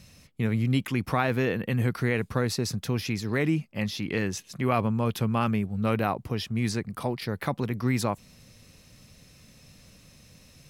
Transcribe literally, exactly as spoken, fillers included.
you know, uniquely private in, in her creative process until she's ready, and she is. This new album, Motomami, will no doubt push music and culture a couple of degrees off